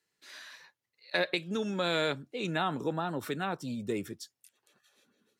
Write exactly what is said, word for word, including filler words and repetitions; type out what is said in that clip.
Uh, ik noem uh, één naam, Romano Fenati, David.